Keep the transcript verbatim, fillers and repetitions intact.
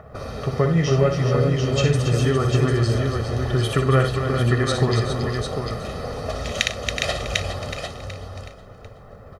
то пониже, желательно ниже части сделать вырез, то есть убрать вырез кожи.